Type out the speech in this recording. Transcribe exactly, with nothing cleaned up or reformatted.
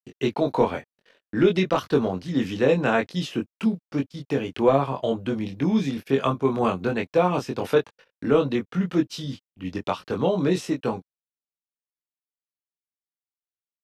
et Concoret. Le département d'Ille-et-Vilaine a acquis ce tout petit territoire en deux mille douze. Il fait un peu moins d'un hectare. C'est en fait l'un des plus petits du département, mais c'est un